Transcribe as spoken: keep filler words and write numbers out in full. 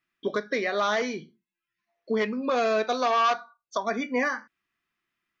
ปกติอะไรกูเห็นมึงเหม่อตลอดสองอาทิตย์เนี้ย